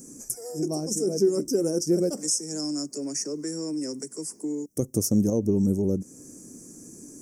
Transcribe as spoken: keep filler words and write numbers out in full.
Že má, že se v životě ne. Když jsi hrál na Tomáše Shelbyho, měl bekovku. Tak to jsem dělal, bylo mi vole